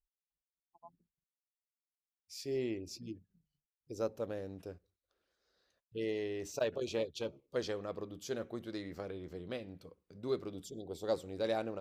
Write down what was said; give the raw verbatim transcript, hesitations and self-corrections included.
Sì, sì, esattamente. E sai, poi c'è c'è- poi c'è una produzione a cui tu devi fare riferimento. Due produzioni, in questo caso un'italiana e